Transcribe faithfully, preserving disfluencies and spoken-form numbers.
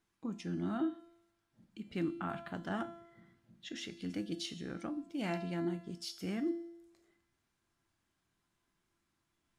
ucunu ipim arkada şu şekilde geçiriyorum. Diğer yana geçtim.